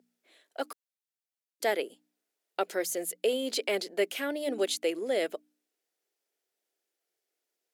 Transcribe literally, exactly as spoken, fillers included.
A study. A person's age and the county in which they live